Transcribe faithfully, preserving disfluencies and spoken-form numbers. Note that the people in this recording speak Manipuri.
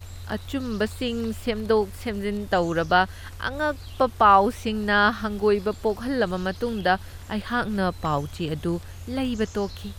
ꯑꯆꯨꯝꯕꯁꯤꯡ ꯁꯦꯝꯗꯣꯛ ꯁꯦꯝꯖꯤꯟ ꯇꯧꯔꯕ ꯑꯉꯛꯄ ꯄꯥꯎꯁꯤꯡꯅ ꯍꯪꯒꯣꯏꯕ ꯄꯣꯛꯍꯜꯂꯕ ꯃꯇꯨꯡꯗ ꯑꯩꯍꯥꯛꯅ ꯄꯥꯎ ꯆꯦ ꯑꯗꯨ ꯂꯩꯕ ꯇꯣꯛꯈꯤ ꯫